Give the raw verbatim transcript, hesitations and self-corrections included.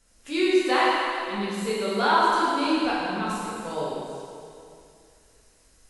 Fuse that and you'll see the last of me but the musket balls.